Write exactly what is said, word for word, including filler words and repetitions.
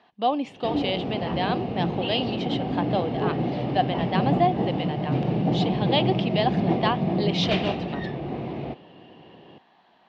בואו נזכור שיש בן אדם מאחורי מי ששלחה את ההודעה, והבן אדם הזה זה בן אדם שהרגע קיבל החלטה לשנות משהו.